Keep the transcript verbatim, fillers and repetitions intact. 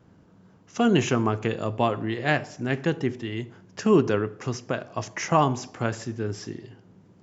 financial market abroad reacted negatively to the prospect of Trump's presidency